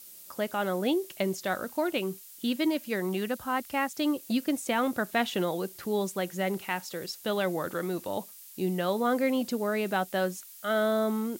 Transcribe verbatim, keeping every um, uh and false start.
Click on a link and start recording. Even if you're new to podcasting, you can sound professional with tools like Zencastr's filler word removal. You no longer need to worry about those, um,